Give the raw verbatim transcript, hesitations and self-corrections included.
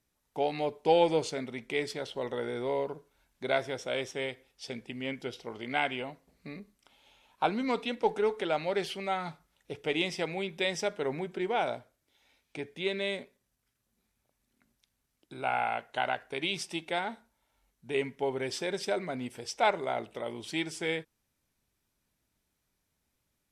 cómo todo se enriquece a su alrededor gracias a ese sentimiento extraordinario. ¿Mm? Al mismo tiempo creo que el amor es una experiencia muy intensa pero muy privada, que tiene la característica de empobrecerse al manifestarla, al traducirse